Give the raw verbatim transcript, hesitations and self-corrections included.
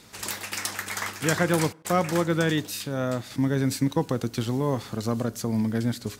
Я хотел бы поблагодарить э, магазин Синкопа. Это тяжело разобрать целый магазин, чтобы